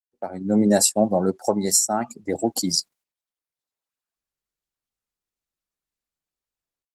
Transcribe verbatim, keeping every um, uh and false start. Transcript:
par une nomination dans le premier cinq des Rookies.